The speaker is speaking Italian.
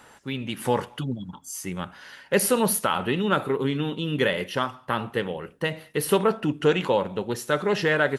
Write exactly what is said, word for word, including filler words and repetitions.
quindi fortuna massima. E sono stato in, una cro- in un- in Grecia tante volte e soprattutto ricordo questa crociera che